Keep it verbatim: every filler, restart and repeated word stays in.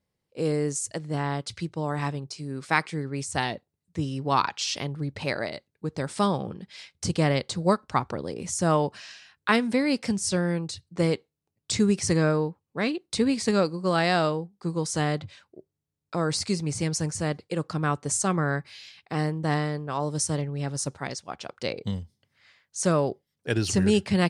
is that people are having to factory reset the watch and repair it with their phone to get it to work properly. So I'm very concerned that two weeks ago, right? Two weeks ago at Google I O, Google said, or excuse me, Samsung said it'll come out this summer. And then all of a sudden we have a surprise watch update. Mm. So it is to weird. me, connect